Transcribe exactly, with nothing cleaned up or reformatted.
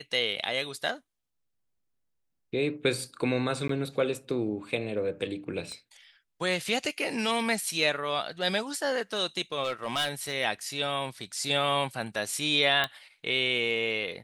te haya gustado. Ok, pues como más o menos cuál es tu género de películas. Pues fíjate que no me cierro. a- Me gusta de todo tipo, romance, acción, ficción, fantasía. eh,